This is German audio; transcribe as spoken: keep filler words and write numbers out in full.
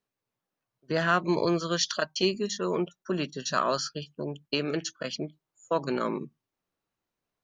Wir haben unsere strategische und politische Ausrichtung dementsprechend vorgenommen.